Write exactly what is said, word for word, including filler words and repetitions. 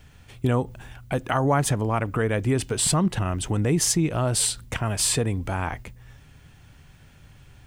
You know, our wives have a lot of great ideas, but sometimes when they see us kind of sitting back,